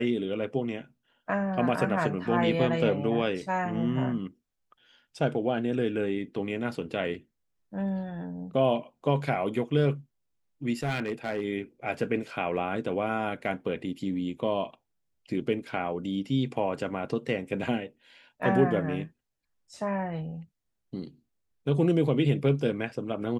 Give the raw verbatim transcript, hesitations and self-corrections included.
หรืออะไรพวกเนี้ยอ่าเข้ามาสนับสนุนอาหารไทยพวกนี้เพิ่มเติอะไรอย่างเงี้ยมด้วยใช่อืมค่ะใช่ผมว่าอันเนี้ยเลยเลยตรงเนี้ยน่าสนใจอืก็มก็ข่าวยกเลิกวีซ่าในไทยอาจจะเป็นข่าวร้ายแต่ว่าการเปิดดีทีวีก็ถือเป็นข่าวดีที่พอจะมาทดแทนกันได้อ่ต้องพูดแบบนี้าใช่ อืมแล้วคุณได้มีความคิดเห็นเพิ่มเติมไหมสำหรับนัก